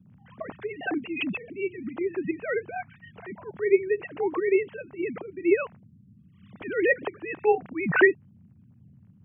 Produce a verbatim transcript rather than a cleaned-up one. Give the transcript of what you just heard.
Our space adaptation technique is to use these artifacts by incorporating the typical ingredients of the input video. In our next example, we create